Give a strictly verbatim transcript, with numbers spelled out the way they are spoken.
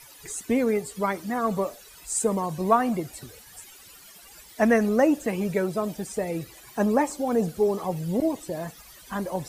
experience right now, but some are blinded to it. And then later he goes on to say, unless one is born of water and of